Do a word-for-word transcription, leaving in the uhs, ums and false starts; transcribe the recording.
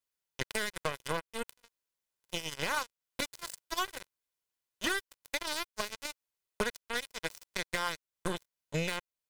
You're hearing about drug use? Yeah, it just started. You're an idiot lady, but it's crazy to see a guy who's never